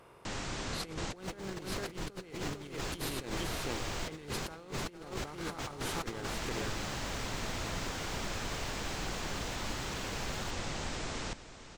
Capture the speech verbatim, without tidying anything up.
Se encuentra en el distrito de Niedersachsen, en el estado de la Baja Austria.